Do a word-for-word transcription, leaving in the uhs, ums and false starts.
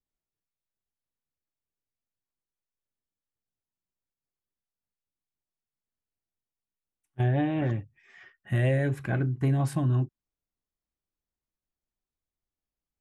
É, é, os caras não têm noção não.